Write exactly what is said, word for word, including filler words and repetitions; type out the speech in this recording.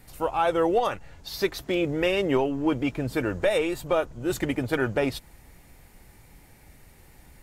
for either one. Six-speed manual would be considered base, but this could be considered base